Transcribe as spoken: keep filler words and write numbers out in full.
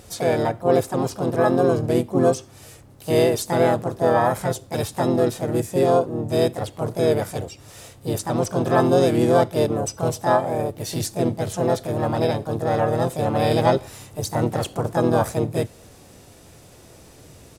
en la cual estamos controlando los vehículos que están en el puerto de Barajas prestando el servicio de transporte de viajeros. Y estamos controlando debido a que nos consta eh, que existen personas que de una manera en contra de la ordenanza y de una manera ilegal están transportando a gente